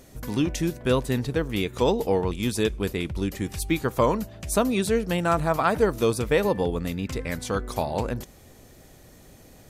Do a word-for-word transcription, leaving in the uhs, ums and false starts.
Bluetooth built into their vehicle or will use it with a Bluetooth speakerphone. Some users may not have either of those available when they need to answer a call and